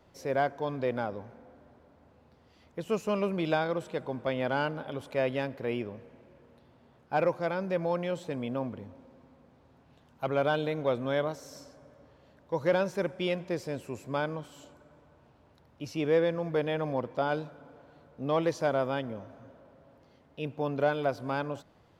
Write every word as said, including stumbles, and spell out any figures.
será condenado. Estos son los milagros que acompañarán a los que hayan creído. Arrojarán demonios en mi nombre, hablarán lenguas nuevas, cogerán serpientes en sus manos, y si beben un veneno mortal, no les hará daño. Impondrán las manos